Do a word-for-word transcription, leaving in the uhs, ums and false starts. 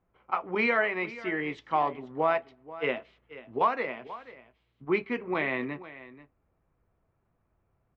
Uh, we are in a series called What If? What if we could win